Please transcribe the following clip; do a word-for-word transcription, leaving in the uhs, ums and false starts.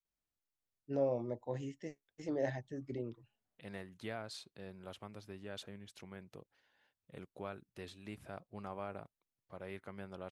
No, me cogiste y me dejaste gringo. En el jazz, en las bandas de jazz hay un instrumento el cual desliza una vara para ir cambiando las